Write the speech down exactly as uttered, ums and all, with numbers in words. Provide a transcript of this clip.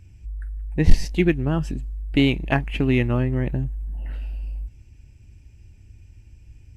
This stupid mouse is being actually annoying right now.